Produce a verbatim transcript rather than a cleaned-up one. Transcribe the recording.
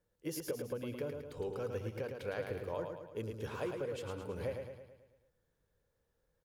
اس company کا دھوکہ دہی کا ٹریک ریکارڈ انتہائی پریشان کن ہے۔